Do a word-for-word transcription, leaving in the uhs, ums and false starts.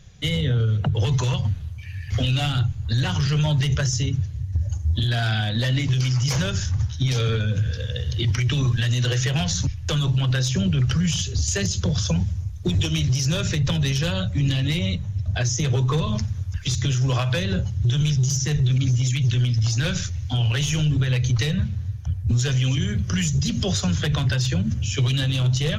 Et euh, record, on a largement dépassé la, l'année deux mille dix-neuf, qui euh, est plutôt l'année de référence, en augmentation de plus seize pour cent, août deux mille dix-neuf étant déjà une année assez record, puisque je vous le rappelle, deux mille dix-sept, deux mille dix-huit, deux mille dix-neuf, en région Nouvelle-Aquitaine, nous avions eu plus dix pour cent de fréquentation sur une année entière,